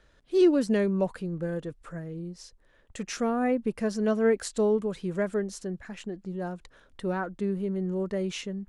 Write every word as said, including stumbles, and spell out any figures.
He was no mockingbird of praise, to try, because another extolled what he reverenced and passionately loved, to outdo him in laudation,